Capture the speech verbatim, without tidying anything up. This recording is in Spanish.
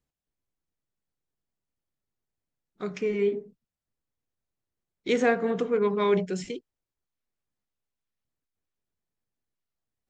Ok. ¿Y ese era como tu juego favorito, sí?